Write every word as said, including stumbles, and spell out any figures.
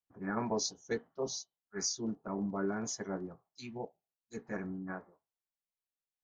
Entre ambos efectos resulta un balance radioactivo determinado.